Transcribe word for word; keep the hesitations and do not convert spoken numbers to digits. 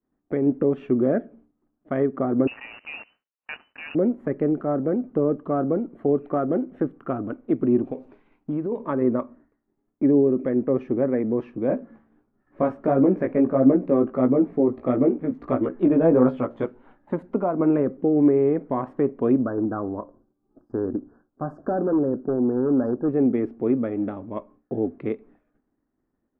pentose sugar, five carbon, second carbon, third carbon, fourth carbon, fifth carbon இப்படி இருக்கும். இதுவும் அதேதான். இது ஒரு pentose sugar, ribose sugar. First carbon, second carbon, third carbon, fourth carbon, fifth carbon. இதுதான் இதோட structure. fifth carbonல எப்பவுமே phosphate போய் bind ஆகும். சரி. first carbonல எப்பவுமே nitrogen base போய் bind ஆகும். ஓகே.